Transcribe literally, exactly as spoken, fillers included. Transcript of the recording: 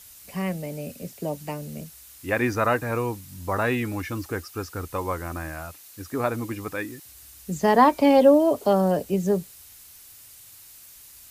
खाया है मैंने इस लॉकडाउन में। यार ये जरा ठहरो बड़ा ही इमोशंस को एक्सप्रेस करता हुआ गाना है यार, इसके बारे में कुछ बताइए। जरा ठहरो इज अ